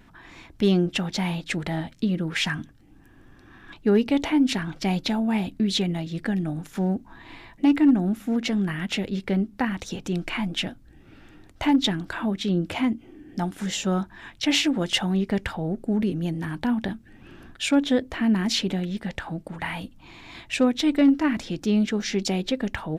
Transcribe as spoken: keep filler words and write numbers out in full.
并走在主的义路上。有一个探长在郊外遇见了一个农夫，那个农夫正拿着一根大铁钉看着。探长靠近一看，农夫说：“这是我从一个头骨里面拿到的。”说着，他拿起了一个头骨来，说：“这根大铁钉就是在这个头